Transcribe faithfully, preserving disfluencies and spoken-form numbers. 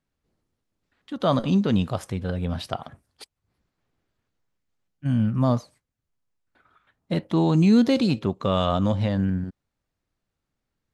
ちょっとあの、インドに行かせていただきました。うん、まあ、えっと、ニューデリーとかあの辺